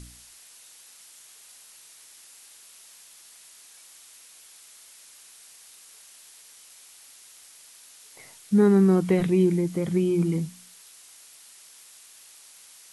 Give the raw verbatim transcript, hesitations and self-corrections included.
No, no, no, terrible, terrible.